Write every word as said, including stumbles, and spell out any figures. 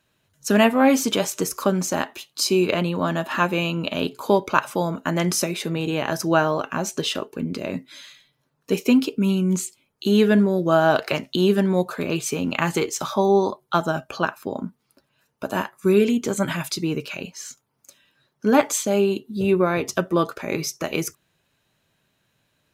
So whenever I suggest this concept to anyone of having a core platform and then social media as well as the shop window, they think it means even more work and even more creating as it's a whole other platform. But that really doesn't have to be the case. Let's say you write a blog post that is